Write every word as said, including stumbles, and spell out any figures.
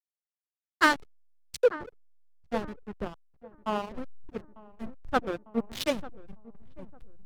按这个all covered